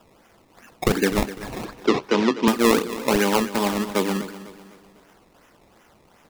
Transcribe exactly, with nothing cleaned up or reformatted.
Кэллэбит, тыахтаммыт маһы ойоҕун-саҥаһын сабын